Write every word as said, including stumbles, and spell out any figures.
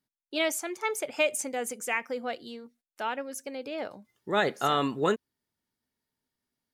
you know, sometimes it hits and does exactly what you thought it was going to do. Right. So. Um. One